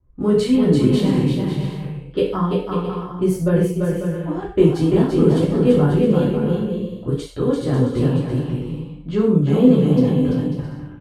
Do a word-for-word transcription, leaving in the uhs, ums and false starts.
مجھے اندیشہ ہے کہ آپ اس بڑی بڑی اور پیچیدہ پروجیکٹ کے بارے میں کچھ تو جانتے ہیں جو میں نہیں جانتا۔